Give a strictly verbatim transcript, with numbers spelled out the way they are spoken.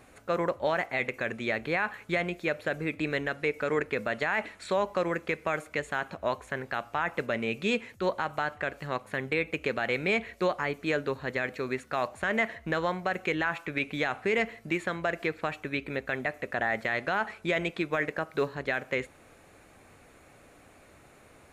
करोड़ और ऐड कर दिया गया, यानी कि अब सभी टीमें नब्बे करोड़ के बजाय सौ करोड़ के पर्स के साथ ऑक्शन का पार्ट बनेगी। तो अब बात करते हैं ऑक्शन डेट के बारे में। तो आईपीएल दो हज़ार चौबीस का ऑक्शन नवंबर के लास्ट वीक या फिर दिसंबर के फर्स्ट वीक में कंडक्ट कराया जाएगा, यानी कि वर्ल्ड कप दो हज़ार तेईस